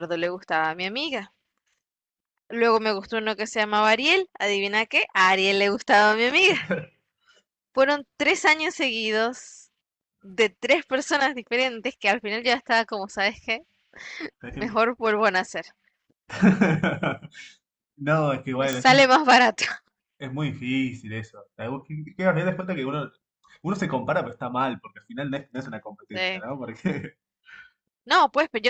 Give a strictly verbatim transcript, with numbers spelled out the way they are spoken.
le gustaba a mi amiga. Luego me gustó uno que se llamaba Ariel. Adivina qué, a Ariel le gustaba a mi amiga. Fueron tres años seguidos de tres personas diferentes que al final ya estaba como, ¿sabes qué? Mejor vuelvo a nacer. No, es que igual es, Sale más barato. es muy difícil eso. O sea, vos que, que al final das cuenta que uno, uno se compara, pero está mal, porque al final no es, no es una competencia, Sí. ¿no? Porque No, pues, pero